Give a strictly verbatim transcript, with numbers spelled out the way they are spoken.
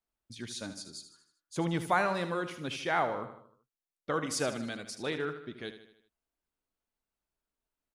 your senses. So when you finally emerge from the shower, thirty-seven minutes later, because